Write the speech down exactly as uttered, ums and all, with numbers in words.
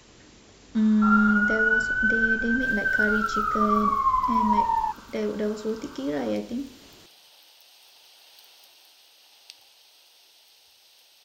mm, there was they they made like curry chicken and like there there was roti kirai I think.